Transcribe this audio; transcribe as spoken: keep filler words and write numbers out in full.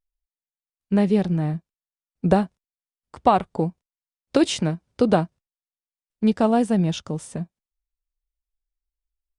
Наверное. Да. К парку. Точно, туда. Николай замешкался.